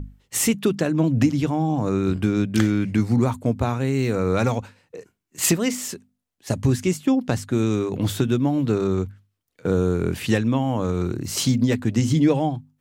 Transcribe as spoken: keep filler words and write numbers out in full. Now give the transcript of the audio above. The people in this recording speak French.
C'est totalement délirant euh, de, de, de vouloir comparer. Euh, alors, c'est vrai, ça pose question, parce qu'on se demande euh, finalement euh, s'il n'y a que des ignorants